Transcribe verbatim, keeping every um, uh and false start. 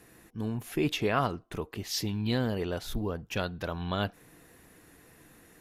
non fece altro che segnare la sua già drammatica